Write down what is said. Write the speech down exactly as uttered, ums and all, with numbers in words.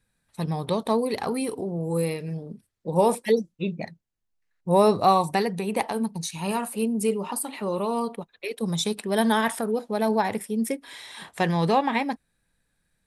فالموضوع طول قوي و... وهو في بلد بعيدة. وهو اه في بلد بعيدة قوي، ما كانش هيعرف ينزل، وحصل حوارات وحاجات ومشاكل، ولا انا عارفة اروح ولا هو عارف ينزل. فالموضوع معاه